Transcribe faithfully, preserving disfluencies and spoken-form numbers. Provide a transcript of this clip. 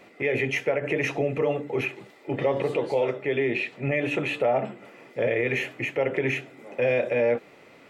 e a gente espera que eles cumpram os, o próprio protocolo que eles nem eles solicitaram. É, eles espero que eles é, é,